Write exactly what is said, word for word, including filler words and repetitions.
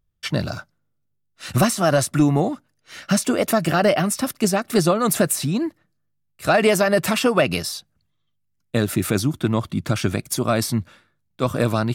Schneller. »Was war das, Blumo? Hast du etwa gerade ernsthaft gesagt, wir sollen uns verziehen? Krall dir seine Tasche, Waggis!« Elfi versuchte noch, die Tasche wegzureißen, doch er war nicht